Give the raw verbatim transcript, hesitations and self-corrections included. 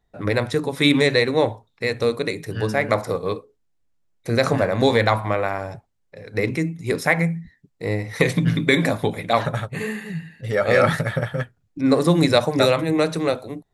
Mấy năm trước có phim ấy đấy đúng không? Thế là tôi quyết định thử mua sách Ừ. đọc thử. Thực ra không phải là mua về đọc mà là ờ, đến cái hiệu sách ấy. Ê, đứng cả buổi đọc. hiểu hiểu. Ờ, nội dung thì giờ không nhớ lắm nhưng nói chung là cũng